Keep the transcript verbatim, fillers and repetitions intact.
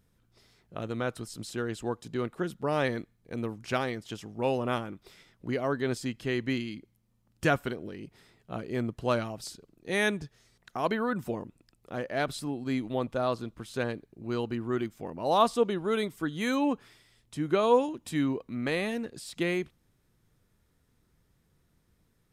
Uh, the Mets with some serious work to do. And Chris Bryant and the Giants just rolling on. We are going to see K B definitely uh, in the playoffs. And I'll be rooting for him. I absolutely one thousand percent will be rooting for him. I'll also be rooting for you to go to Manscaped.